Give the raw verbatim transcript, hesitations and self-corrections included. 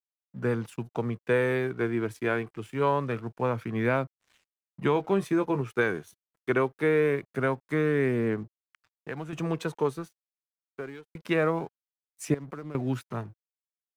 del subcomité de diversidad e inclusión, del grupo de afinidad. Yo coincido con ustedes. Creo que creo que hemos hecho muchas cosas, pero yo sí quiero, siempre me gusta